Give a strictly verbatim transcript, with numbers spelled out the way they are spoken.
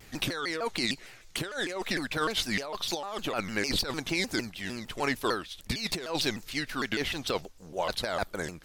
Karaoke. Karaoke returns to the Elks Lounge on May seventeenth and June twenty-first. Details in future editions of What's Happening.